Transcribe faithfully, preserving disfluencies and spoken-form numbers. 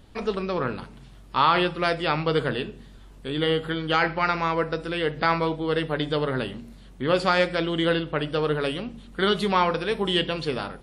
இருந்தவர்கள் நான் ஆயிரத்தி தொள்ளாயிரத்தி ஐம்பதுகளில் யாழ்ப்பாண மாவட்டத்திலே எட்டாம் வகுப்பு வரை படித்தவர்களையும் விவசாய கல்லூரிகளில் படித்தவர்களையும் கிளிநொச்சி மாவட்டத்திலே குடியேற்றம் செய்தார்கள்.